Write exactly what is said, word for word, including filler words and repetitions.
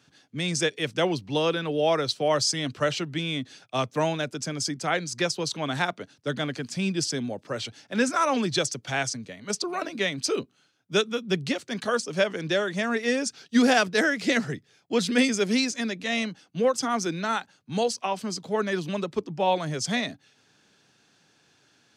means that if there was blood in the water as far as seeing pressure being uh, thrown at the Tennessee Titans, guess what's going to happen? They're going to continue to send more pressure. And it's not only just the passing game. It's the running game, too. The, the, the gift and curse of having Derrick Henry is you have Derrick Henry, which means if he's in the game more times than not, most offensive coordinators want to put the ball in his hand.